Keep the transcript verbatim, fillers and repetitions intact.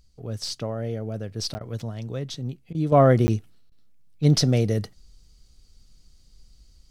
with story or whether to start with language. And you've already intimated